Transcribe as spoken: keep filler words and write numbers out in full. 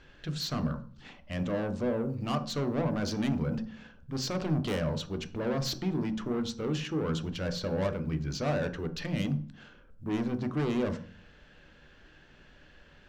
of summer, and although not so warm as in England, the southern gales which blow us speedily towards those shores which I so ardently desire to attain breathe a degree of